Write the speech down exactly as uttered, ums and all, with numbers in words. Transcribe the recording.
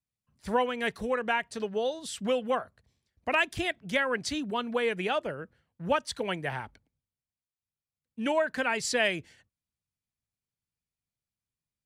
throwing a quarterback to the wolves will work. But I can't guarantee one way or the other what's going to happen. Nor could I say